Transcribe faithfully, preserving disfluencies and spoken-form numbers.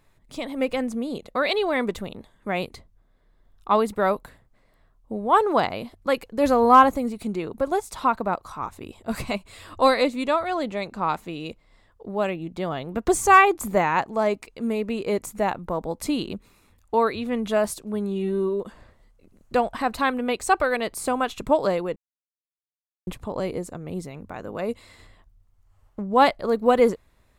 can't make ends meet, or anywhere in between, right? Always broke. One way, like there's a lot of things you can do, but let's talk about coffee, okay? Or if you don't really drink coffee, what are you doing? But besides that, like maybe it's that bubble tea, or even just when you don't have time to make supper and it's so much Chipotle, which Chipotle is amazing, by the way. What, like, what is it?